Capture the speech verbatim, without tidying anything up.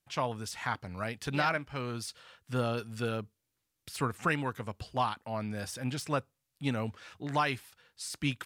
all of this happen, right? To yeah. not impose the the sort of framework of a plot on this and just let, you know, life speak